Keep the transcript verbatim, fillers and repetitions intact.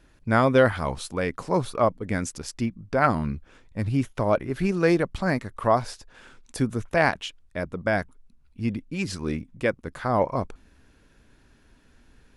Now their house lay close up against a steep down, and he thought if he laid a plank across to the thatch at the back, he'd easily get the cow up.